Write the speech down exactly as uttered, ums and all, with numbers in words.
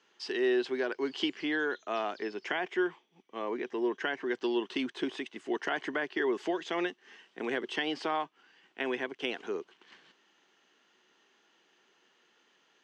is we got we keep here uh, is a tractor. Uh, we got the little tractor. We got the little T two sixty-four tractor back here with forks on it, and we have a chainsaw, and we have a cant hook.